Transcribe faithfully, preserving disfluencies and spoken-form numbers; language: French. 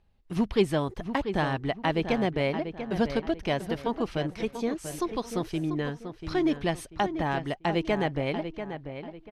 vous présente À table avec Annabelle, votre podcast francophone chrétien cent pour cent féminin. Prenez place à table avec Annabelle.